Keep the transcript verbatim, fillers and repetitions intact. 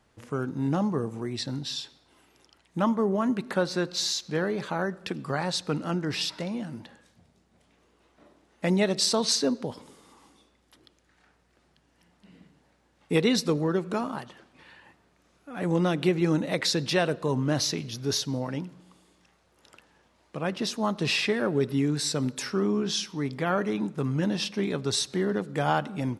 for a number of reasons. Number one, because it's very hard to grasp and understand. And yet it's so simple. It is the Word of God. I will not give you an exegetical message this morning, but I just want to share with you some truths regarding the ministry of the Spirit of God in